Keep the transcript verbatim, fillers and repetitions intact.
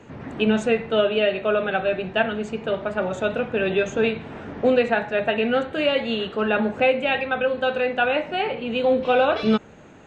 y no sé todavía de qué color me la voy a pintar, no sé si esto os pasa a vosotros, pero yo soy un desastre. Hasta que no estoy allí con la mujer ya que me ha preguntado treinta veces y digo un color, no.